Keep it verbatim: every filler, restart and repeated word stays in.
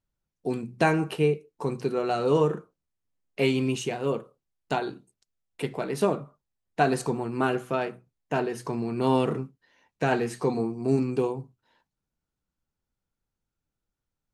un tanque, controlador e iniciador, tal que cuáles son, tales como un Malphite, tales como un Ornn, tales como un Mundo.